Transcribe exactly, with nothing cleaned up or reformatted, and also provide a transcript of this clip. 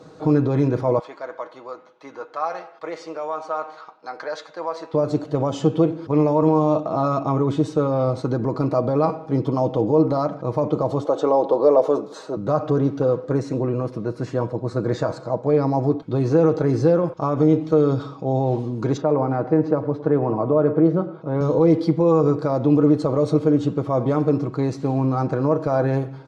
Cum ne dorim de fapt la fiecare partidă tare, pressing avansat, ne-am creat și câteva situații, câteva șuturi. Până la urmă am reușit să, să deblocăm tabela printr-un autogol, dar faptul că a fost acel autogol a fost datorită pressingului nostru de sus și i-am făcut să greșească. Apoi am avut doi zero, trei zero, a venit o greșeală, o neatenție, a fost trei unu. A doua repriză, o echipă ca Dumbrăvița, vreau să-l felicit pe Fabian pentru că este un antrenor care